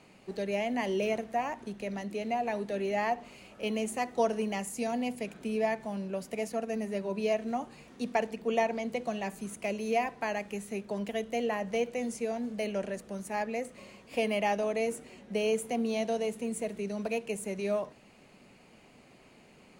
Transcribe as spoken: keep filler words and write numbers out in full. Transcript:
autoridad en alerta y que mantiene a la autoridad en esa coordinación efectiva con los tres órdenes de gobierno y particularmente con la Fiscalía para que se concrete la detención de los responsables generadores de este miedo, de esta incertidumbre que se dio.